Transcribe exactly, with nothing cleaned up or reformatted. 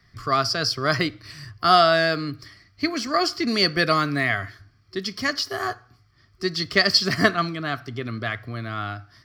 process, right? Um, he was roasting me a bit on there. Did you catch that? Did you catch that? I'm going to have to get him back when uh,